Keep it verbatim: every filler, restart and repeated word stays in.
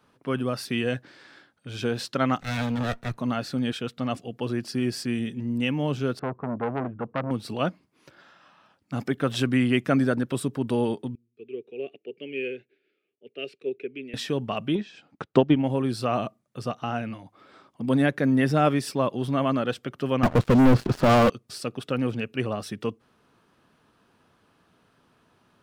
Poďba si je, že strana á en ef ako najsilnejšia strana v opozícii si nemôže celkom dovoliť dopadnúť zle. Napríklad, že by jej kandidát nepostupil do, do druhého kola a potom je otázkou, keby nešiel Babiš, kto by mohol ísť za, za á en o. Lebo nejaká nezávislá, uznávaná, rešpektovaná osobnosť sa, sa ku strane už neprihlási. To